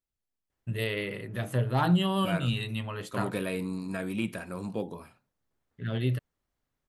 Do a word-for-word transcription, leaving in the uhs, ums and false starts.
de, de hacer daño Claro. ni, ni Como molestar. que la inhabilita, ¿no? Un poco.